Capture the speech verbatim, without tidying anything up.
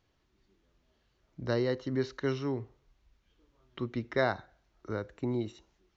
да я тебе скажу тупика заткнись